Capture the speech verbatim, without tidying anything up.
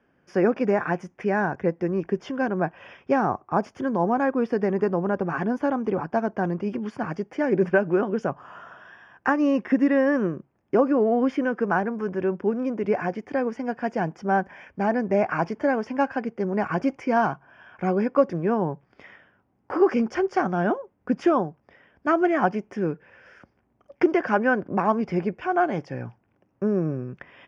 그래서 여기 내 아지트야. 그랬더니 그 친구가 하는 말, 야, 아지트는 너만 알고 있어야 되는데 너무나도 많은 사람들이 왔다 갔다 하는데 이게 무슨 아지트야? 이러더라고요. 그래서 아니 그들은 여기 오시는 그 많은 분들은 본인들이 아지트라고 생각하지 않지만 나는 내 아지트라고 생각하기 때문에 아지트야 라고 했거든요. 그거 괜찮지 않아요? 그쵸? 나만의 아지트. 근데 가면 마음이 되게 편안해져요. 음.